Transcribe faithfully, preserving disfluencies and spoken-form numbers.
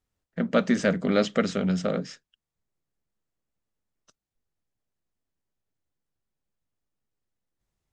empatizar con las personas, ¿sabes?